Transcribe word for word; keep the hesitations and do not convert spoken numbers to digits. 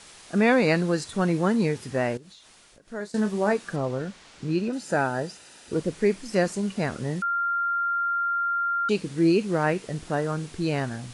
Amarian was twenty-one years of age, a person of light color, medium size, with a prepossessing countenance. She could read, write, and play on the piano.